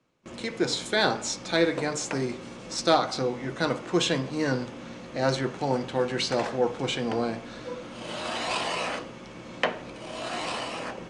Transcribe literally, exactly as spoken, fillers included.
Keep this fence tight against the stock, so you're kind of pushing in as you're pulling towards yourself or pushing away.